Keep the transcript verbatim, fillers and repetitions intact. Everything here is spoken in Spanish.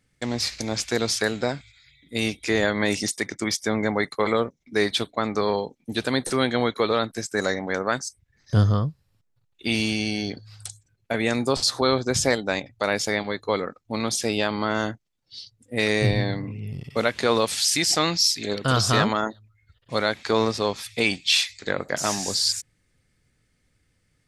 Que mencionaste los Zelda y que me dijiste que tuviste un Game Boy Color. De hecho, cuando yo también tuve un Game Boy Color antes de la Game Boy Advance Ajá. y habían dos juegos de Zelda para esa Game Boy Color. Uno se llama eh, Eh, Oracle of Seasons y el otro se ajá. llama Oracles of Age, creo que ambos.